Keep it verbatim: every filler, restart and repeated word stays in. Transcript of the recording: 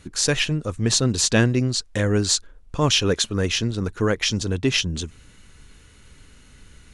succession of misunderstandings, errors, partial explanations, and the corrections and additions of